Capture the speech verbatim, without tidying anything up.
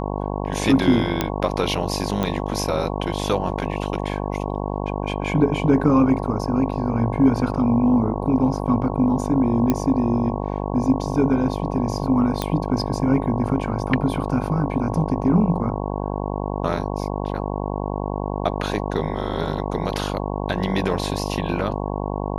Du fait Ok. de partager en saison et du coup ça te sort un peu du truc, je trouve. Je, je suis d'a- je suis d'accord avec toi. C'est vrai qu'ils auraient pu à certains moments euh, condenser, enfin pas condenser, mais laisser les, les épisodes à la suite et les saisons à la suite, parce que c'est vrai que des fois tu restes un peu sur ta faim et puis l'attente était longue, quoi. Ouais, c'est clair. Après, comme, euh, comme autre animé dans ce style-là,